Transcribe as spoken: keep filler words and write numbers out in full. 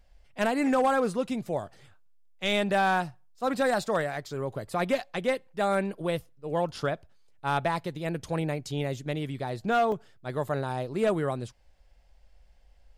And I didn't know what I was looking for. And uh, so let me tell you that story actually real quick. So I get I get done with the world trip uh, back at the end of twenty nineteen. As many of you guys know, my girlfriend and I, Leah, we were on this